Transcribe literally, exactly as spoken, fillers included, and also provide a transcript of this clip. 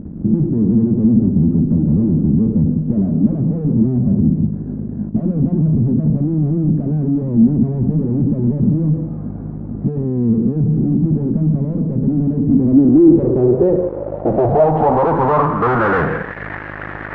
Listo, económicamente se presentan carones y botas, o sea, la mera joven se llama Patricia. Ahora les vamos a presentar también a un canario muy famoso de la lista del Gofio, que es un chico encantador que ha tenido un éxito también muy importante, que fue un merecedor de un L.